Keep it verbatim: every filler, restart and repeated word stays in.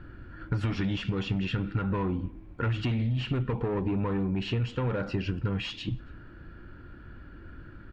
Zużyliśmy osiemdziesiąt naboi. Rozdzieliliśmy po połowie moją miesięczną rację żywności.